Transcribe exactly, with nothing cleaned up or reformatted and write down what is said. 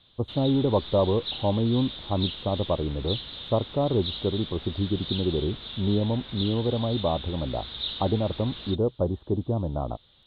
വ്യവസായിയുടെ വക്താവ് Homayun Hamidzada പറയുന്നത്, സർക്കാർ രജിസ്റ്ററിൽ പ്രസിദ്ധീകരിക്കുന്നതുവരെ നിയമം നിയമപരമായി ബാധകമല്ല. അതിനർത്ഥം ഇത് പരിഷ്കരിക്കാമെന്നാണ്.